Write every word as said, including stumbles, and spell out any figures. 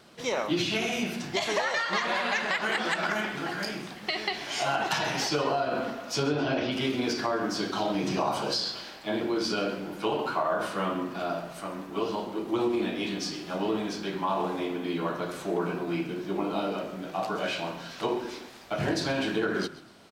Yeah. You shaved. Yes, I did. Great, great, great. Uh, so, uh, so then uh, he gave me his card and said, "Call me at the office." And it was uh, Philip Carr from uh, from Wilhelmina Agency. Now, Wilhelmina is a big modeling name in New York, like Ford and Lee, but one of the uh, upper echelon. So, appearance manager Derek is